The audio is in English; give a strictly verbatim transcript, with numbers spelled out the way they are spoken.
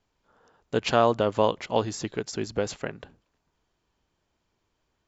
the child divulged all his secrets to his best friend